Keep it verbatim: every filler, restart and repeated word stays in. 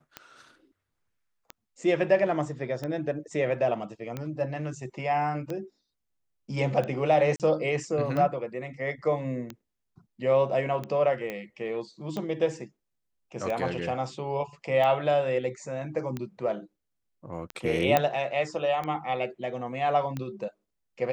Sí, es verdad que la masificación de Internet, sí, es verdad, la masificación de Internet no existía antes, y en particular eso, esos Ujú. datos que tienen que ver con, yo, hay una autora que, que us- uso en mi tesis, que se Ok, llama ok. Shoshana Zuboff, que habla del excedente conductual, Ok. que ella a a eso le llama a la, la economía de la conducta, que